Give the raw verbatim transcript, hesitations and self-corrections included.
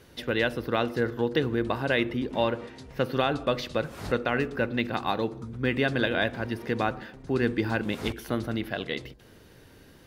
ऐश्वर्या ससुराल से रोते हुए बाहर आई थी और ससुराल पक्ष पर प्रताड़ित करने का आरोप मीडिया में लगाया था, जिसके बाद पूरे बिहार में एक सनसनी फैल गई थी।